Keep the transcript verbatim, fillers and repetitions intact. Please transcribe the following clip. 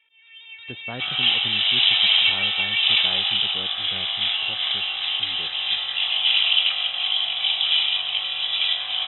Des Weiteren organisierte sie zahlreiche Reisen bedeutender Synthesists-Industrie.